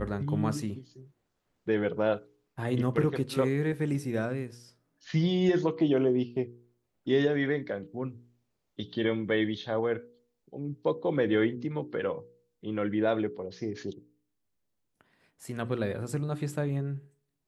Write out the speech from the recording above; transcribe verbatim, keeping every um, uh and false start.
Jordan, ¿cómo Sí, sí, así? sí. De verdad. Ay, Y no, por pero qué ejemplo, chévere, felicidades. sí es lo que yo le dije. Y ella vive en Cancún y quiere un baby shower un poco medio íntimo, pero inolvidable, por así decirlo. Sí, no, pues la idea es hacer una fiesta bien,